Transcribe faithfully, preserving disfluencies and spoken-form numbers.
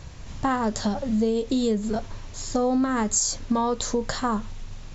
But there is so much more to come.